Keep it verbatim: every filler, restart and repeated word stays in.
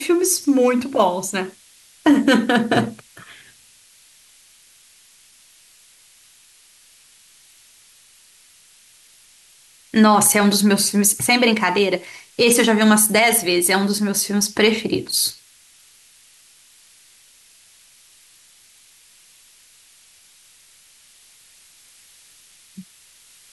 filmes muito bons, né? Nossa, é um dos meus filmes, sem brincadeira. Esse eu já vi umas dez vezes, é um dos meus filmes preferidos.